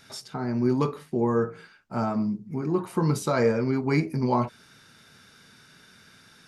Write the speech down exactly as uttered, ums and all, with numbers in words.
time, we look for um, we look for Messiah, and we wait and watch